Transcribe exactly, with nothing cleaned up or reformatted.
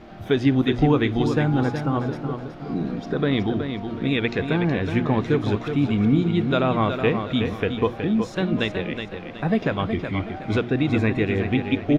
Faisiez-vous des pros avec vos scènes dans la petite enveloppe? C'était bien beau. Mais avec le temps, ce vieux compte-là vous a coûté des milliers de dollars en frais, puis vous ne faites pas une scène d'intérêt. Avec la banque Q, vous obtenez des intérêts élevés et